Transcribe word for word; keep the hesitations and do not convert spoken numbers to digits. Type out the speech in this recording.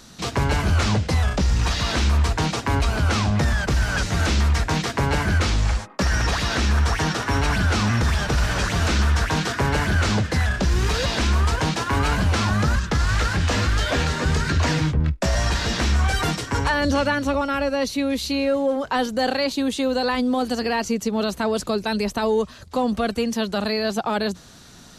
Ens la tan segona hora de xiu-xiu, el darrer xiu-xiu de l'any. Moltes gràcies si mos estàu escoltant i estàu compartint les darreres hores